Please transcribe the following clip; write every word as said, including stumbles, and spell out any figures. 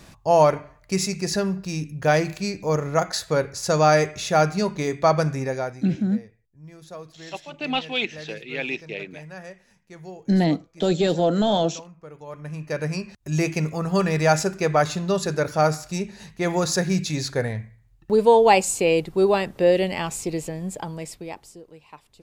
और किसी किस्म की गायकी और रक्स पर सवाए शादियों के पाबंदी लगा दी गई Μμμ. है। न्यू साउथ वेल्स की Οπότε μας प्रीमियर βοήθησε, ग्लैडिस η αλήθεια Berejiklian का είναι. कहना है कि वो इस Ναι, वक्त το किसी किस्म के γεγονός लॉकडाउन पर गौर नहीं कर रही, लेकिन उन्होंने रियासत के बाशिंदों से दरख्वास्त की कि वो सही चीज़ करें। We've always said we won't burden our citizens unless we absolutely have to.